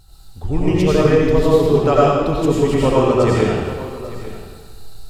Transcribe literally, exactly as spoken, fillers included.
ঘূর্ণিঝড়ে বিধ্বস্ত গোটা উত্তর চব্বিশ পরগনা জেলা।